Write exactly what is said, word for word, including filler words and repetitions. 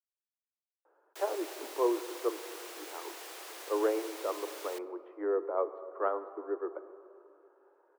Cowley composed some tea house, arranged on the plain which hereabouts crowns the riverbank.